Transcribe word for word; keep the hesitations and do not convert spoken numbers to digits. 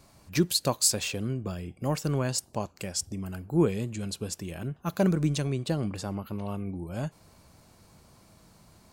Jups Talk Session by North and West Podcast, di mana gue, Juan Sebastian, akan berbincang-bincang bersama kenalan gue